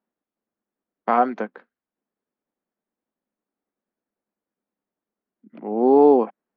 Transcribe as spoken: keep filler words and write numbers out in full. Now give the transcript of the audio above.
فهمتك. أوه!